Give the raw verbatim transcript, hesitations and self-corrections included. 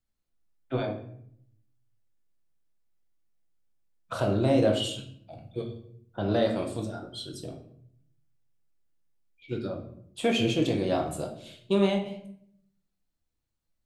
对，很累的事，就很累很复杂的事情。是的，确实是这个样子。因为